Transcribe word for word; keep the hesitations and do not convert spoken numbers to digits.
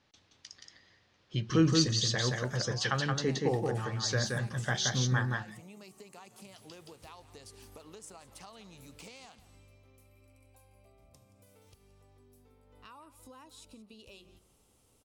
He proves himself as a talented organizer and professional man. And you may think I can't live without this, but listen, I'm telling you, you can. Our flesh can be a